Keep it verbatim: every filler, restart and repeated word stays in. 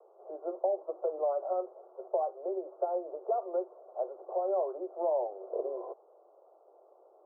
of the feline hunt, despite many saying the government has its priorities wrong.